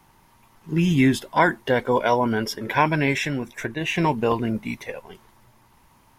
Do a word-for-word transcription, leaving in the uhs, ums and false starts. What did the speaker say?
Lee used Art Deco elements in combination with traditional building detailing.